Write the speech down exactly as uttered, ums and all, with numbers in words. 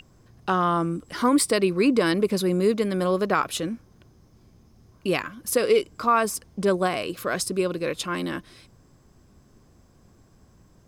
Um, home study redone because we moved in the middle of adoption. Yeah, so it caused delay for us to be able to go to China.